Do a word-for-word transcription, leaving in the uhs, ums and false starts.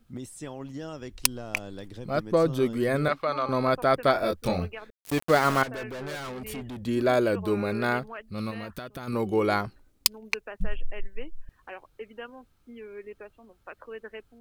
Mais c'est en lien avec la, la grève des médecins. Nombre de passages élevés. Alors évidemment, si euh, les patients n'ont pas trouvé de réponse